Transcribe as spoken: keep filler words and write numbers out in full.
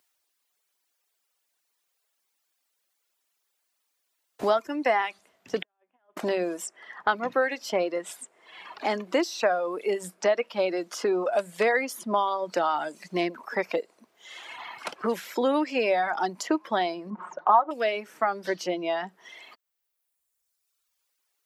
Welcome back to Dog Health News. I'm Roberta Chadas, and this show is dedicated to a very small dog named Cricket, who flew here on two planes all the way from Virginia.